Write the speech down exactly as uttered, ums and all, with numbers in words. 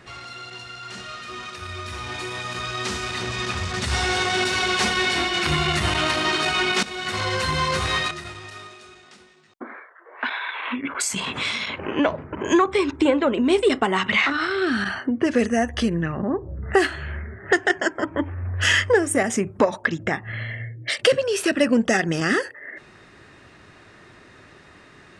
Lucy, no, no te entiendo ni media palabra. Ah, ¿de verdad que no? No seas hipócrita. ¿Qué viniste a preguntarme, ah?